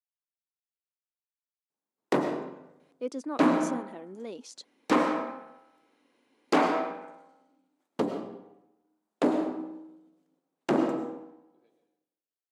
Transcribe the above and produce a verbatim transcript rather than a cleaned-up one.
It does not concern her in the least.